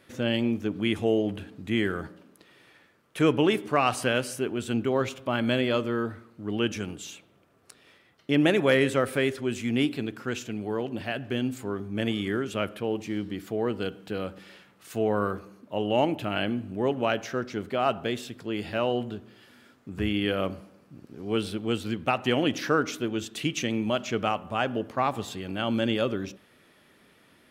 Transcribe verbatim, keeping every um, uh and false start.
thing that we hold dear, to a belief process that was endorsed by many other religions. In many ways, our faith was unique in the Christian world and had been for many years. I've told you before that uh, for a long time, Worldwide Church of God basically held the, uh, was, was about the only church that was teaching much about Bible prophecy, and now many others.